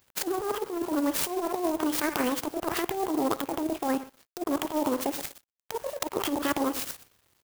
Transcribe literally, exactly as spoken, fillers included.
It has never been in a more clean-looking and soft eyes that people happier than he had ever been before, even at the very dances. But it was a different kind of happiness.